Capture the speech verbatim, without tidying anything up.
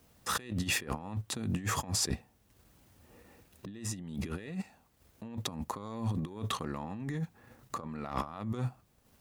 très différente du français. Les immigrés ont encore d'autres langues comme l'arabe